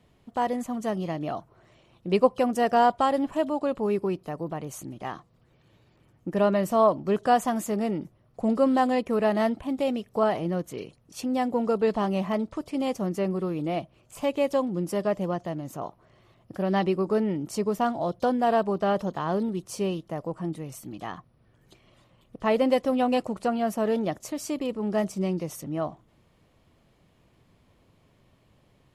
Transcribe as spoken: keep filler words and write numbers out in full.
빠른 성장이라며 미국 경제가 빠른 회복을 보이고 있다고 말했습니다. 그러면서 물가 상승은 공급망을 교란한 팬데믹과 에너지, 식량 공급을 방해한 푸틴의 전쟁으로 인해 세계적 문제가 돼왔다면서 그러나 미국은 지구상 어떤 나라보다 더 나은 위치에 있다고 강조했습니다. 바이든 대통령의 국정연설은 약 칠십이 분간 진행됐으며